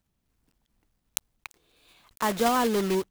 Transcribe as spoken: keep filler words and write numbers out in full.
Ajau alolo